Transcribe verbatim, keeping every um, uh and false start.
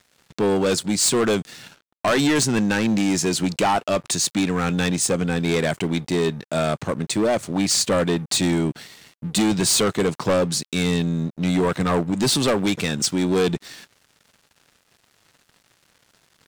as we sort of, our years in the nineties, as we got up to speed around ninety-seven, ninety-eight, after we did uh, Apartment two F, we started to do the circuit of clubs in New York, and our this was our weekends. We would